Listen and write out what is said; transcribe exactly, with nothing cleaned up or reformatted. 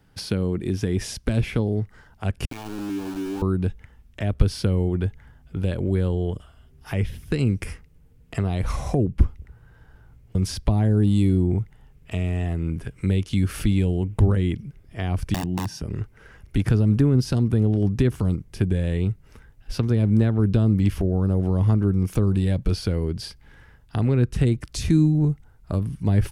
episode is a special Academy Award episode that will, I think, and I hope, inspire you and make you feel great after you listen. Because I'm doing something a little different today, something I've never done before in over one hundred thirty episodes. I'm going to take two of my